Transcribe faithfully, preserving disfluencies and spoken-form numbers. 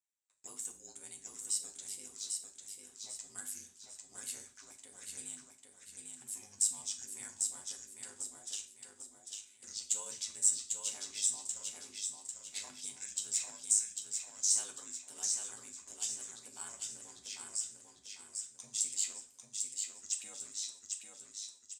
Both award winning, both respect I feel, respect I feel. Murphy, writer, director, brilliant, director, brilliant, and fair and small, fair and smarter, fair and smarter, fair and smarter. Joy to listen, joy to small, cherish small, champion to the champion, to the celebrate the light, celebrate the light, celebrate the man, the one, the man, the one, the man. Come see the show, come see the show. It's pure bliss, it's pure bliss.